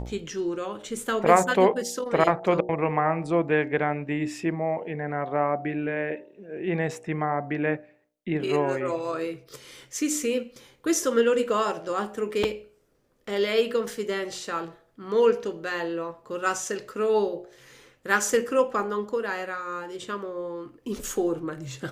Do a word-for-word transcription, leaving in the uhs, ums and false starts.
ti giuro, ci stavo pensando in Tratto, questo tratto da un momento. romanzo del grandissimo, inenarrabile, eh, inestimabile Ilroy. Eroi. Sì, sì, questo me lo ricordo, altro che L A Confidential, molto bello, con Russell Crowe. Russell Crowe quando ancora era, diciamo, in forma, diciamo.